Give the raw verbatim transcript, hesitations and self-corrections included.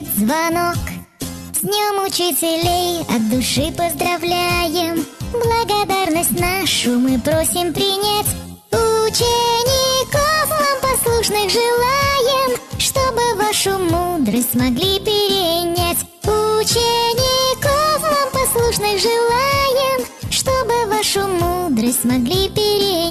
звонок. С днем учителей от души поздравляем. Благодарность нашу мы просим принять. Учеников вам послушных желаем, чтобы вашу мудрость смогли перенять. Учеников вам послушных желаем, чтобы вашу мудрость смогли перенять.